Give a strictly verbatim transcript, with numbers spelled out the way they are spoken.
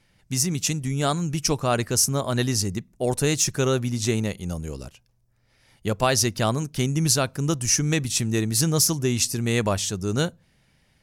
bizim için dünyanın birçok harikasını analiz edip ortaya çıkarabileceğine inanıyorlar. Yapay zekanın kendimiz hakkında düşünme biçimlerimizi nasıl değiştirmeye başladığını